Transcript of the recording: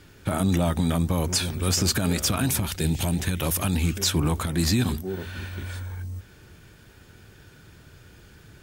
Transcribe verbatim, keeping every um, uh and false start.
Anlagen an Bord. Da ist es gar nicht so einfach, den Brandherd auf Anhieb zu lokalisieren.